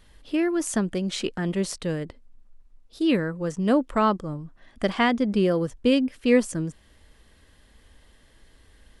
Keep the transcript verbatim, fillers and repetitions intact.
Here was something she understood. Here was no problem that had to deal with big, fearsome